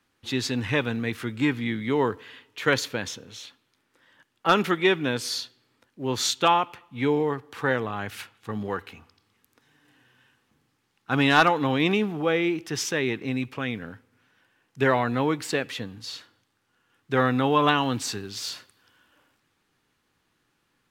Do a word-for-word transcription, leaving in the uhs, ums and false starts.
which is in heaven may forgive you your trespasses. Unforgiveness will stop your prayer life from working. I mean, I don't know any way to say it any plainer. There are no exceptions. There are no allowances.